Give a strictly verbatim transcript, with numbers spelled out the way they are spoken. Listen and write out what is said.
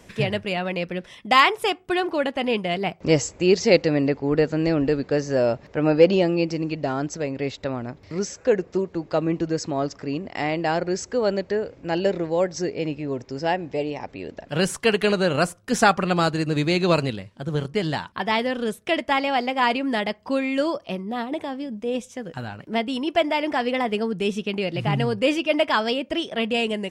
ഒക്കെയാണ് പ്രിയാമണി എപ്പോഴും. ഡാൻസ് എപ്പോഴും കൂടെ തന്നെ ഉണ്ട് അല്ലേ? യെസ്, തീർച്ചയായിട്ടും എന്റെ കൂടെ തന്നെ ഉണ്ട്. Because from A very young age എനിക്ക് ഡാൻസ് ഭയങ്കര ഇഷ്ടമാണ്. റിസ്ക് എടുത്തു to come in to the small screen and ആ റിസ്ക് വന്നിട്ട് നല്ല റിവാർഡ്സ് എനിക്ക് കൊടുത്തു. So I am very happy with that. Risk എടുക്കുന്നത് റിസ്ക് സാപ്പിടുന്ന മാതിരി എന്ന് വിവേക് പറഞ്ഞില്ലേ, അത് വെറുതെ അല്ല. അതായത് റിസ്ക് എടുത്താലേ വല്ല കാര്യം നടക്കുള്ളൂ എന്നാണ് കവി ഉദ്ദേശിച്ചത്. അതാണ് അത്. ഇനിയിപ്പോ എന്തായാലും കവികൾ അധികം ഉദ്ദേശിക്കേണ്ടി വരില്ല, കാരണം ഉദ്ദേശിക്കേണ്ട കവയത്രി റെഡിയായി